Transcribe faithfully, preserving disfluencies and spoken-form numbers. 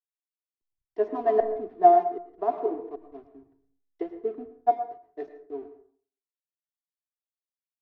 Das Marmeladenglas ist vakuumverschlossen, deswegen klappt es so.